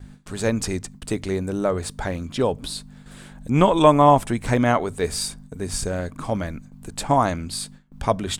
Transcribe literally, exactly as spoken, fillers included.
presented, particularly in the lowest paying jobs. Not long after he came out with this, this uh, comment, the Times published